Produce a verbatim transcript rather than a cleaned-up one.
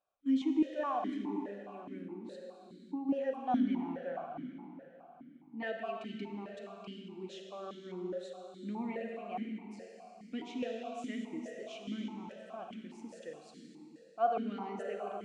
I should be glad if you would bring me a rose, for we have none in our garden. Now Beauty did not indeed wish for a rose, nor anything else, but she only said this that she might not affront her sisters. Otherwise they would have